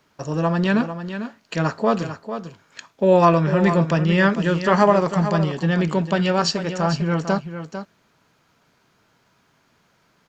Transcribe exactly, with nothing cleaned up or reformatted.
las dos de la mañana, de la mañana que a las cuatro. A las cuatro. O a lo mejor o mi compañía, mejor mi compañía, yo trabajaba para dos compañías, yo tenía mi compañía base que estaba en Gibraltar.